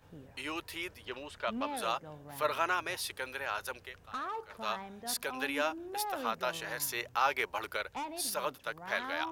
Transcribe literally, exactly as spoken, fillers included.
यूं थी यमूस का कब्जा फरगाना में सिकंदर आजम के करता सिकंदरिया इस्तिखाता शहर से आगे बढ़कर सगद तक फैल गया।